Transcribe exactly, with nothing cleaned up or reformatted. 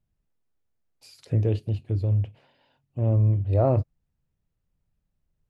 Das klingt echt nicht gesund. Ähm, ja,